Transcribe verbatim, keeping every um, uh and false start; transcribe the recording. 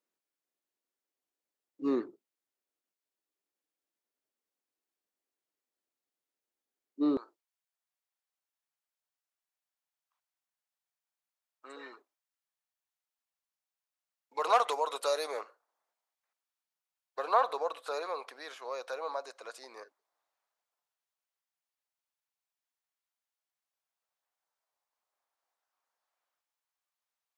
إمم. إمم. إمم. برناردو برضه تقريبًا. برناردو برضه تقريبًا كبير شوية، تقريبًا معدّي التلاتين يعني.